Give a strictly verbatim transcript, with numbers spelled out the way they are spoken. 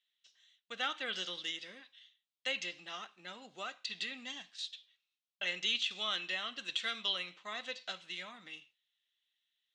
Without their little leader, they did not know what to do next, and each one, down to the trembling private of the army,